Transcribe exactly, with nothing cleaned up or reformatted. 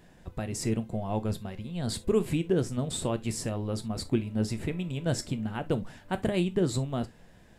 Apareceram com algas marinhas providas não só de células masculinas e femininas que nadam, atraídas umas